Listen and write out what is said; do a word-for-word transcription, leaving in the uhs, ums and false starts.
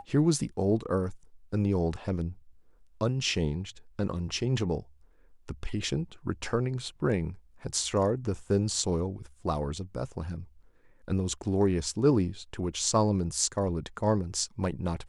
Here was the old earth and the old heaven, unchanged and unchangeable. The patient, returning spring had starred the thin soil with flowers of Bethlehem, and those glorious lilies to which Solomon's scarlet garments might not